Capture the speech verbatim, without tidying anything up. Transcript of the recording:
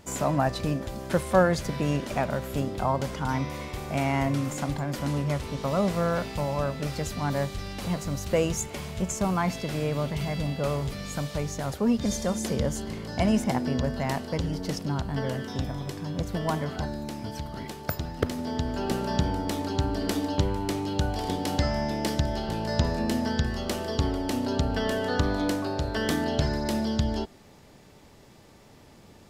So much. He prefers to be at our feet all the time, and sometimes when we have people over or we just want to have some space, it's so nice to be able to have him go someplace else where he can still see us, and he's happy with that, but he's just not under our feet all the time. It's wonderful. That's great.